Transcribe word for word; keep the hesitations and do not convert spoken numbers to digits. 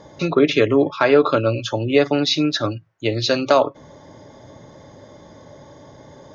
轻轨铁路还有可能从椰风新城延伸到